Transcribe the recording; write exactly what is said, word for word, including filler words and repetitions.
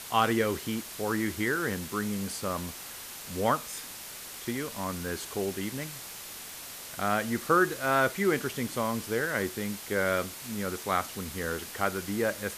audio heat for you here and bringing some warmth to you on this cold evening. Uh, you've heard a few interesting songs there. I think, uh, you know, this last one here, Cada Dia Es